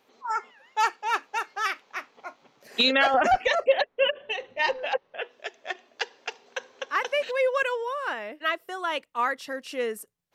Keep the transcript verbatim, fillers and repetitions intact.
You know, I think we would have won. And I feel like our churches